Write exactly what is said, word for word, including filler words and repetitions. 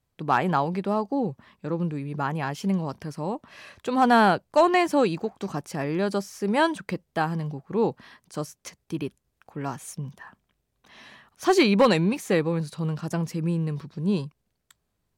또 많이 나오기도 하고 여러분도 이미 많이 아시는 것 같아서 좀 하나 꺼내서 이 곡도 같이 알려졌으면 좋겠다 하는 곡으로 Just Did It 골라왔습니다. 사실 이번 엠믹스 앨범에서 저는 가장 재미있는 부분이